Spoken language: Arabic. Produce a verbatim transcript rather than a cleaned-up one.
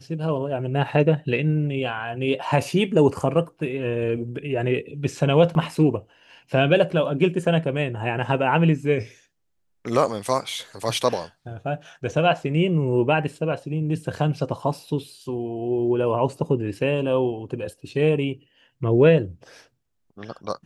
هسيبها والله يعمل معاها حاجة، لأن يعني هسيب لو اتخرجت آه، ب- يعني بالسنوات محسوبة. فما بالك لو أجلت سنة كمان، يعني هبقى عامل إزاي؟ لا، ما ينفعش ما ينفعش طبعا. ف- ده سبع سنين، وبعد السبع سنين لسه خمسة تخصص، و- ولو عاوز تاخد رسالة وتبقى استشاري، موال. لا لا،